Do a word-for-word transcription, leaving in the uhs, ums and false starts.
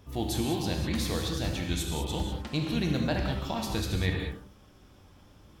Full tools and resources at your disposal, including the medical cost estimator.